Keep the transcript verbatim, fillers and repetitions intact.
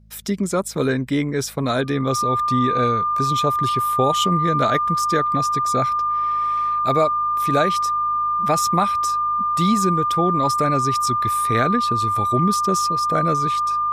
heftigen Satz, weil er entgegen ist von all dem, was auch die äh, wissenschaftliche Forschung hier in der Eignungsdiagnostik sagt. Aber vielleicht, was macht diese Methoden aus deiner Sicht so gefährlich? Also warum ist das aus deiner Sicht